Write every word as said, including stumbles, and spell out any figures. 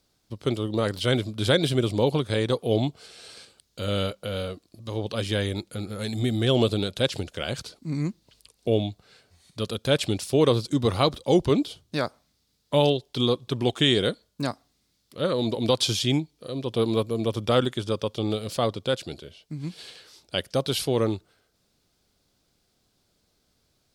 het punt dat ik maak, er zijn dus, er zijn dus inmiddels mogelijkheden om... Uh, uh, bijvoorbeeld als jij een, een, een mail met een attachment krijgt... Mm-hmm. om dat attachment, voordat het überhaupt opent... Ja. al te, te blokkeren. Ja. Eh, om, omdat ze zien, omdat, omdat, omdat het duidelijk is dat dat een, een fout attachment is. Mm-hmm. Kijk, dat is voor een...